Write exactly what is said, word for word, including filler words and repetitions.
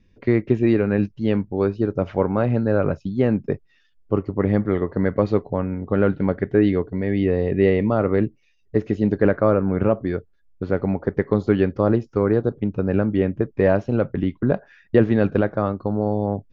que, que se dieron el tiempo de cierta forma de generar la siguiente. Porque, por ejemplo, algo que me pasó con, con la última que te digo, que me vi de, de Marvel, es que siento que la acabaron muy rápido. O sea, como que te construyen toda la historia, te pintan el ambiente, te hacen la película y al final te la acaban como